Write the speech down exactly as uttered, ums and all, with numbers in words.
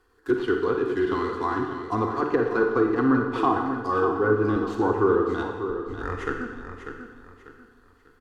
Good, Sir Blood, if you're so inclined. On the podcast, I play Emran Pak, our resident slaughterer of men.